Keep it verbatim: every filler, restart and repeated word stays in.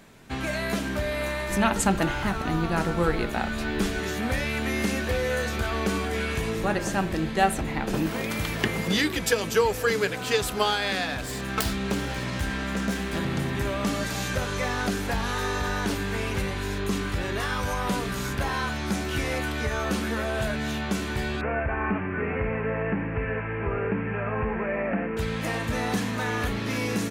It's not something happening you gotta worry about. What if something doesn't happen? You can tell Joel Freeman to kiss my ass.